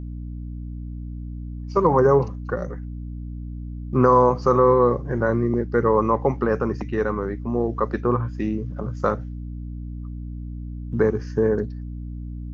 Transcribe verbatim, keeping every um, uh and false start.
Eso lo voy a buscar. No, solo el anime, pero no completo ni siquiera. Me vi como capítulos así al azar. Berserk.